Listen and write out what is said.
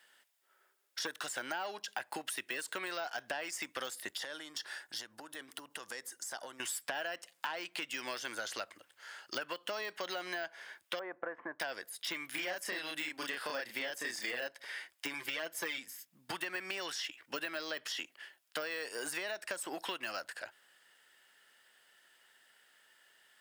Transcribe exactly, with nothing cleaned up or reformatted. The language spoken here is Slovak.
Všetko sa nauč a kúp si pieskomila a daj si proste challenge, že budem túto vec sa o ňu starať, aj keď ju môžem zašlapnúť. Lebo to je podľa mňa, to je presne tá vec. Čím viacej ľudí bude chovať viacej zvierat, tým viacej budeme milší, budeme lepší. To je, zvieratka sú ukľudňovatka.